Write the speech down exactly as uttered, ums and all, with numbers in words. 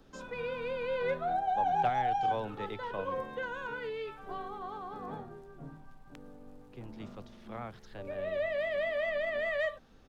Want daar droomde ik van. Kindlief, wat vraagt gij mij?